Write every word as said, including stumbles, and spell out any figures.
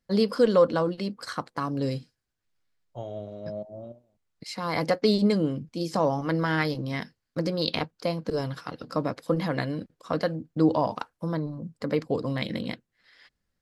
รีบขึ้นรถแล้วรีบขับตามเลยอ๋อใช่อาจจะตีหนึ่งตีสองมันมาอย่างเงี้ยมันจะมีแอปแจ้งเตือนค่ะแล้วก็แบบคนแถวนั้นเขาจะดูออกอะว่ามันจะไปโผล่ตรงไหนอะไรเงี้ย